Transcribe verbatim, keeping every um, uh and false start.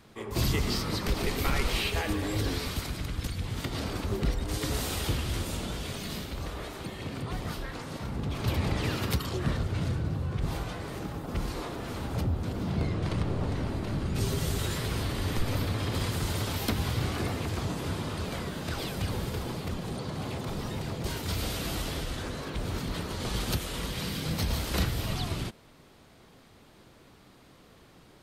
exists within my shadow.